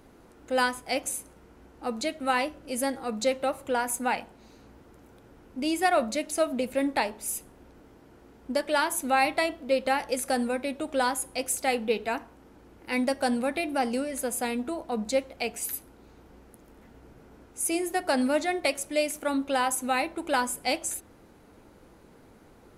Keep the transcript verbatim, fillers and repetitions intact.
class X. Object Y is an object of class Y. These are objects of different types. The class Y type data is converted to class X type data, and the converted value is assigned to object X. Since the conversion takes place from class Y to class X,